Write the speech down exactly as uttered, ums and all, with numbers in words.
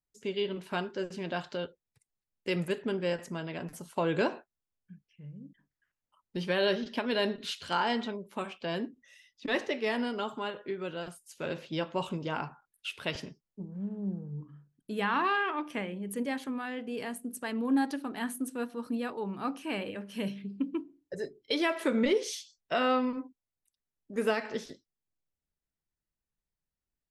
inspirierend fand, dass ich mir dachte, dem widmen wir jetzt mal eine ganze Folge. Okay. Ich werde, ich kann mir dein Strahlen schon vorstellen. Ich möchte gerne nochmal über das zwölf-Wochen-Jahr sprechen. Uh. Ja, okay. Jetzt sind ja schon mal die ersten zwei Monate vom ersten zwölf-Wochen-Jahr um. Okay, okay. Also ich habe für mich ähm, gesagt, ich